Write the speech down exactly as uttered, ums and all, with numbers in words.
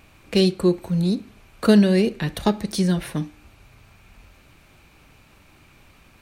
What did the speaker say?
Keiko Kuni, Konoe a trois petits-enfants.